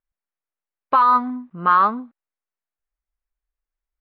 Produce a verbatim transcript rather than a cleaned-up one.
帮忙